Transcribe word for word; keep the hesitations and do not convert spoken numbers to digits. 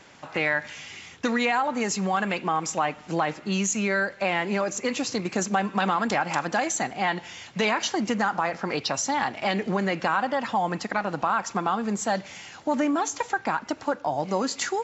there. The reality is you want to make mom's like life easier, and you know it's interesting because my, my mom and dad have a Dyson, and they actually did not buy it from H S N, and when they got it at home and took it out of the box, my mom even said, well, they must have forgot to put all those tools